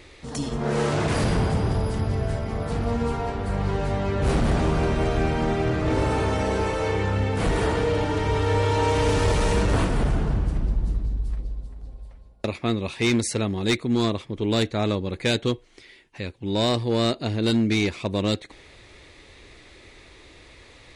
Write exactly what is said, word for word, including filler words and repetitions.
Die. الرحمن الرحيم. السلام عليكم ورحمة الله تعالى وبركاته. حياكم الله وأهلا بحضراتكم.